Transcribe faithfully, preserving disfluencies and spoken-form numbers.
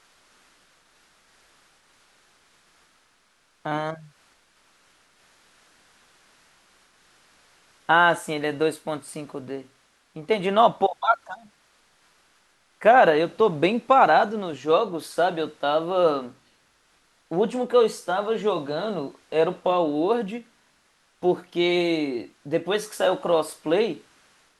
Ah, ah, sim, ele é dois ponto cinco D. Entendi. Não, pô, bacana. Cara, eu tô bem parado nos jogos, sabe? Eu tava. O último que eu estava jogando era o Power Word, porque depois que saiu o crossplay.